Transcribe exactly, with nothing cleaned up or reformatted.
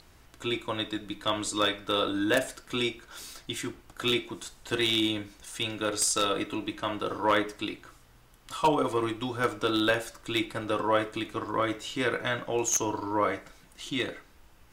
click on it, it becomes like the left click. If you click with three fingers, uh, it will become the right click. However, we do have the left click and the right click right here, and also right here.